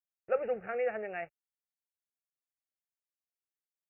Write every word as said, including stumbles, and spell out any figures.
แล้วประชุมครั้งนี้จะทำยังไง